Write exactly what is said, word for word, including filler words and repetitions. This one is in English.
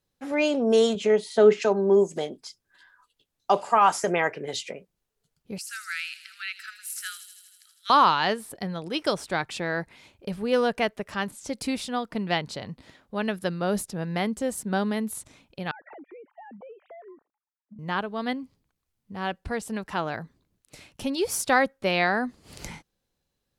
every major social movement across American history. You're so right. And when it comes to laws and the legal structure, if we look at the Constitutional Convention, one of the most momentous moments in our country's foundation, not a woman, not a person of color. Can you start there?